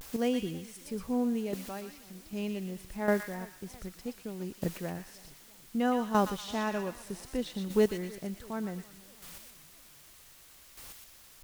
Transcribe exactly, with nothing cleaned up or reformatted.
Ladies, to whom the advice contained in this paragraph is particularly addressed, know how the shadow of suspicion withers and torments